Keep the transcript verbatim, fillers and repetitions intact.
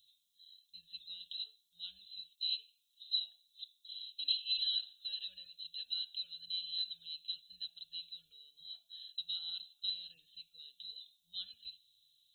is equal to one fifty-four. ഇനി ഈ R square ഇവിടെ വെച്ചിട്ട് ബാക്കിയുള്ളതിനെ എല്ലാം നമ്മൾ ഈക്വൽസിന്റെ അപ്പുറത്തേക്ക് കൊണ്ടുപോകുന്നു. അപ്പോൾ R square is equal to one fifty.